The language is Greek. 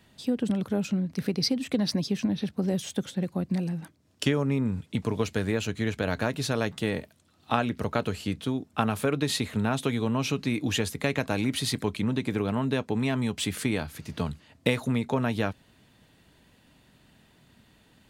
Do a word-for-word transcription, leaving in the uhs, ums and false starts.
τους να ολοκληρώσουν τη φοιτησή τους και να συνεχίσουν στις σπουδές τους στο εξωτερικό ή την Ελλάδα. Και ο νυν Υπουργός Παιδείας, ο κύριος Περακάκης, αλλά και άλλοι προκάτοχοί του αναφέρονται συχνά στο γεγονός ότι ουσιαστικά οι καταλήψεις υποκινούνται και διοργανώνονται από μία μειοψηφία φοιτητών. Έχουμε εικόνα για